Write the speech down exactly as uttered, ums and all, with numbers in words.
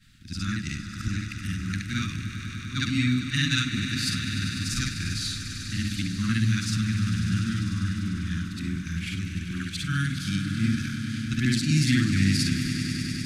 As I did, click and let go. But you end up with a sentence just like this, and if you wanted to have something on another line, you would have to actually hit the return key to do that. But there's easier ways to